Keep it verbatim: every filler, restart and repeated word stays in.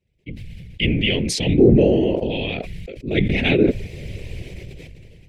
in the ensemble more, or like had